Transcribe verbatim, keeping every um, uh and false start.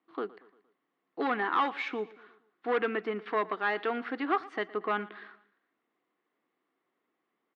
rück. Ohne Aufschub wurde mit den Vorbereitungen für die Hochzeit begonnen.